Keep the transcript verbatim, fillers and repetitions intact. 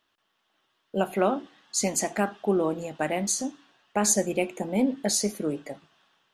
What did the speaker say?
La flor, sense cap color ni aparença, passa directament a ser fruita.